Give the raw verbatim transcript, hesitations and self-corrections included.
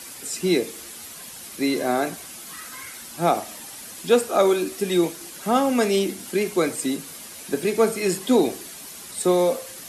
It's here. Three and half. Just I will tell you how many frequency. The frequency is two. So